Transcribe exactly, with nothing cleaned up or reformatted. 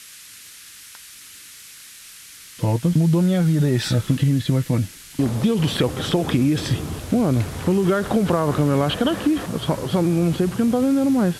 Solta. Mudou minha vida isso. É assim que reinicia o iPhone. Meu Deus do céu, que sol que é esse? Mano, o lugar que comprava câmera elástica era aqui. Eu só, só não sei porque não tá vendendo mais.